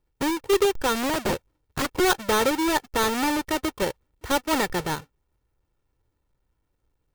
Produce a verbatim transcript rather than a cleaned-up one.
ᱩᱱᱠᱩ ᱫᱚ ᱠᱟᱝᱞᱟ ᱫᱚ ᱟᱠᱚᱣᱟᱜ ᱫᱟᱲᱮ ᱨᱮᱭᱟᱜ ᱛᱟᱞᱢᱟ ᱞᱮᱠᱟ ᱛᱮᱠᱚ ᱛᱷᱟᱯᱚᱱ ᱟᱠᱟᱫᱟ।